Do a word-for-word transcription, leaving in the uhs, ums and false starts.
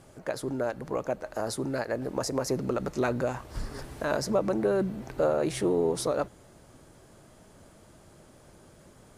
kat sunat, dua puluh rakaat uh, sunat dan masing-masing itu bertelagah. Uh, sebab benda uh, isu solat